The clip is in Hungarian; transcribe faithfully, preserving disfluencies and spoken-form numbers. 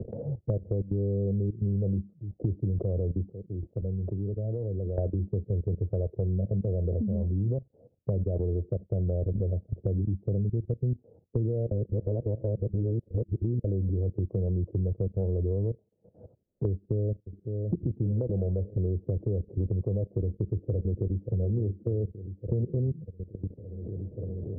Tehát, hogy mi, mi nem is készülünk arra, hogy visszamenjünk az irodába, vagy legalábbis önkéntes alapon berendelhetne a vízbe. Nagyjából ez szeptemberben esetleg visszaremíthetünk. Ugye eléggé hatékonyan működnek otthonra a dolgok. És kicsit magamon veszem észre a következőt, amikor megkérdezték, hogy szeretnék visszamenni, és én